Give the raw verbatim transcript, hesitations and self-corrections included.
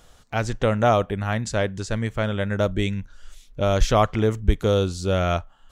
as it turned out, in hindsight, the semi-final ended up being uh, short-lived because uh,